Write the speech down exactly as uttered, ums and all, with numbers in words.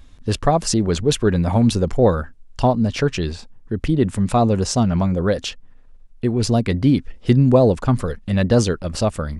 This prophecy was whispered in the homes of the poor, taught in the churches, repeated from father to son among the rich. It was like a deep, hidden well of comfort in a desert of suffering.